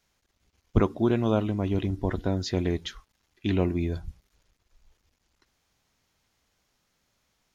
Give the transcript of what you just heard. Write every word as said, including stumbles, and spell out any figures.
Procura no darle mayor importancia al hecho, y lo olvida.